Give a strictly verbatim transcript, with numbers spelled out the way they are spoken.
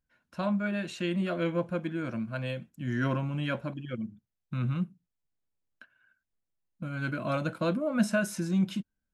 Tam böyle şeyini ya- yapabiliyorum. Hani yorumunu yapabiliyorum. Hı hı. Öyle bir arada kalabiliyorum ama mesela sizinki